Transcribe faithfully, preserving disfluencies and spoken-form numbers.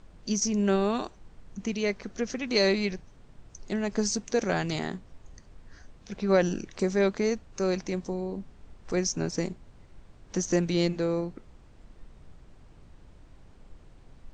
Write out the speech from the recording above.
Y si no, diría que preferiría vivir en una casa subterránea. Porque igual, qué feo que todo el tiempo, pues no sé, te estén viendo